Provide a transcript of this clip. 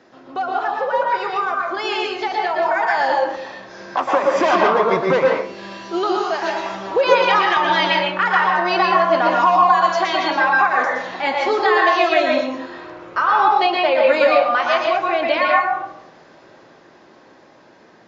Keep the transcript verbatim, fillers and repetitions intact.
But whoever you are, please just don't hurt us. I said, Sandra, make me think. Luther, we ain't got no money. I got three dollars and a whole lot of change in my purse and two diamond earrings. I don't think they real. My ex-boyfriend, Daryl,